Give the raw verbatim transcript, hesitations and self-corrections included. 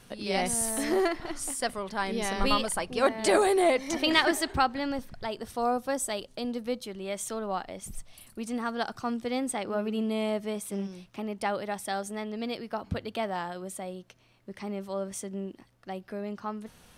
Yes. yes. Several times. Yeah. And my we, mum was like, you're yeah. doing it. I think that was the problem with like the four of us, like individually as solo artists. We didn't have a lot of confidence. Like we were really nervous and mm. kind of doubted ourselves. And then the minute we got put together, it was like we kind of all of a sudden like grew in confidence.